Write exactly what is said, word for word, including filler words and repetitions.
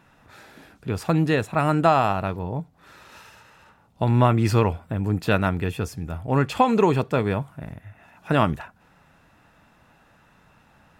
그리고 선재 사랑한다라고 엄마 미소로 문자 남겨주셨습니다. 오늘 처음 들어오셨다고요? 네, 환영합니다.